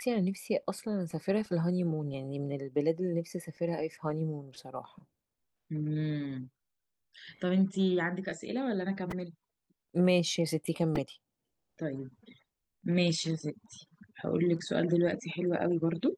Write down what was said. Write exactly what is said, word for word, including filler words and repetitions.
بُصّي أنا نِفْسي أصلًا أسافرها في الهانيمون، يعني من البلاد اللي نِفْسي أسافرها أوي في هانيمون بصراحة. إمم. طب أنتِ عندِك أسئلة والّا أنا أكمّل؟ ماشي يا ستي كمّلي. طيب، ماشي يا ستي، هاقول لِك سؤال دلوقتي حلو أوي برضه.